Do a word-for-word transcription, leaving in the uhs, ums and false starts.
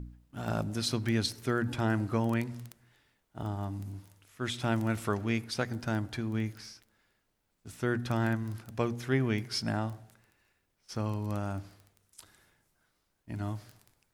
Uh, this will be his third time going. Um, first time went for a week, second time two weeks, the third time about three weeks now. So, uh, you know,